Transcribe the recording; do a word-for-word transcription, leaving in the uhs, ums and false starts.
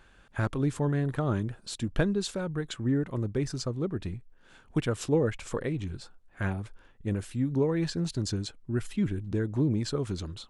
Happily for mankind, stupendous fabrics reared on the basis of liberty, which have flourished for ages, have, in a few glorious instances, refuted their gloomy sophisms.